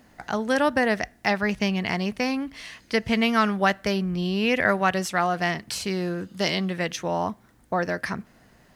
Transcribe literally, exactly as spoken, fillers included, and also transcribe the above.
A little bit of everything and anything, depending on what they need or what is relevant to the individual or their company.